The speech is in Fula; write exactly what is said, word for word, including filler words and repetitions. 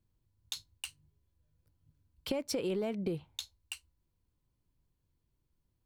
Kecce e ledde.